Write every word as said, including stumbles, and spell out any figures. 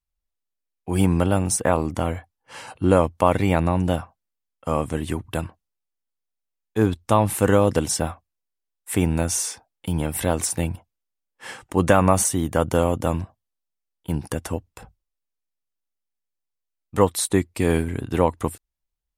och himmelens eldar löpa renande över jorden. Utan förödelse finnes ingen frälsning. På denna sida döden inte ett hopp. Brottstycke ur Drakprofeten.